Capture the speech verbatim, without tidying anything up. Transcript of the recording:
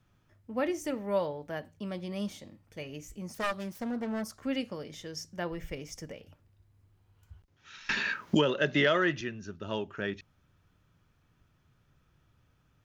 What is the role that imagination plays in solving some of the most critical issues that we face today? Well, at the origins of the whole creative